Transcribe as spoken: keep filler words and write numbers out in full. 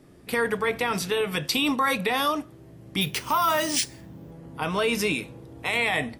character breakdown instead of a team breakdown because I'm lazy and